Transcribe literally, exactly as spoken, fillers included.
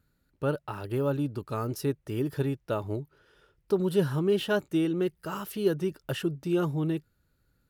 पर आगे वाली दुकान से तेल खरीदता हूँ तो मुझे हमेशा तेल में काफ़ी अधिक अशुद्धियाँ होने